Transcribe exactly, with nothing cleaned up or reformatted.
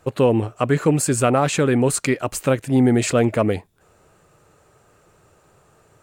o tom, abychom si zanášeli mozky abstraktními myšlenkami.